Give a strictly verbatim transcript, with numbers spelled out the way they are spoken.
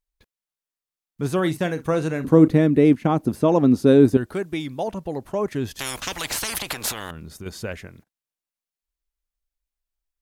Missouri Senate President Pro Tem Dave Schatz of Sullivan says there could be multiple approaches to public safety concerns this session.